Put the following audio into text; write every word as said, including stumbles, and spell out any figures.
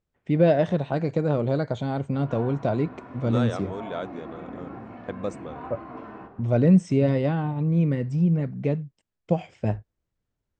في بقى اخر حاجه كده هقولها لك عشان عارف ان انا طولت عليك. لا يا عم فالنسيا. قول لي عادي، انا انا احب اسمع يعني. ف- فالنسيا يعني مدينه بجد تحفه.